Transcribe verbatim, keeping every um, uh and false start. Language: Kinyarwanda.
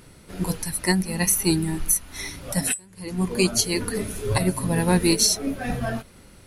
ngo Tuff Gang yarasenyutse, Tuff Gang harimo urwikekwe ariko barababeshya.